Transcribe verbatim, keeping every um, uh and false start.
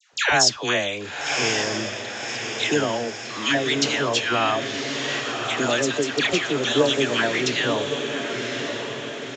pass away, and, you know, my retail job, you know, they take a picture of the building of my retail